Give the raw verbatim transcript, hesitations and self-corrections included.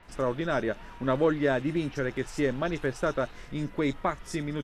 straordinaria, una voglia di vincere che si è manifestata in quei pazzi minuti